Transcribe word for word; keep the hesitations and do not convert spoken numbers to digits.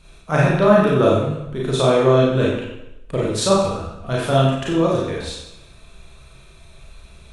I had dined alone because I arrived late, but at supper I found two other guests.